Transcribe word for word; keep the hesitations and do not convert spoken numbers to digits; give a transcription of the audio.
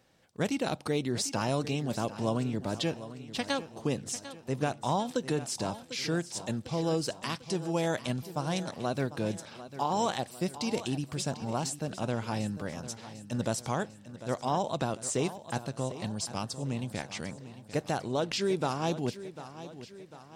Ready to upgrade your style game without blowing your budget? Check out Quince. They've got all the good stuff, shirts and polos, activewear, and fine leather goods, all at fifty to eighty percent less than other high-end brands. And the best part? They're all about safe, ethical, and responsible manufacturing. Get that luxury vibe with...